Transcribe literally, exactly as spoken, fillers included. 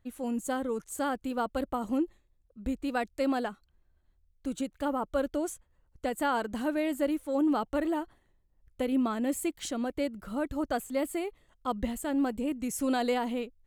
फोनचा रोजचा अतिवापर पाहून भीती वाटते मला. तू जितका वापरतोस त्याचा अर्धा वेळ जरी फोन वापरला तरी मानसिक क्षमतेत घट होत असल्याचे अभ्यासांमध्ये दिसून आले आहे.